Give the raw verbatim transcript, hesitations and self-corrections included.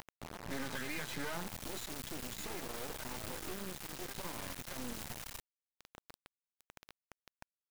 de nuestra querida ciudad. Listen to the solo of the Inns of the Time.